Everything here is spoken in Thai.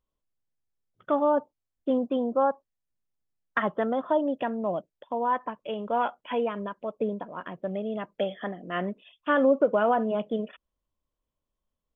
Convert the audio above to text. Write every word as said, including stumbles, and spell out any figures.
ก็จริงๆก็อาจจะไม่ค่อยมีกำหนดเพราะว่าตักเองก็พยายามนับโปรตีนแต่ว่าอาจจะไม่ได้นับเป๊ะขนาดนั้นถ้ารู้สึกว่าวันนี้กิน